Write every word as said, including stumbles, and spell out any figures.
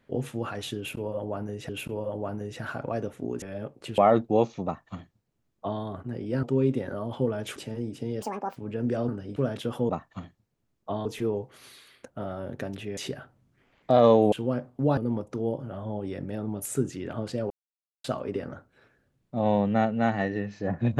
国服还是说玩的一些说玩的一些海外的服务？就是玩国服吧。哦，那一样多一点。然后后来出前以前也是玩国服人标的，一出来之后吧，然后就呃感觉起啊，呃是外外那么多，然后也没有那么刺激，然后现在少一点了。哦，那那还真是。